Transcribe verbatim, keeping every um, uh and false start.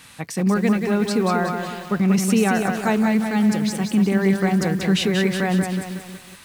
And we're going to go to our, we're going to see our, our primary friends, our secondary friends, our tertiary friends.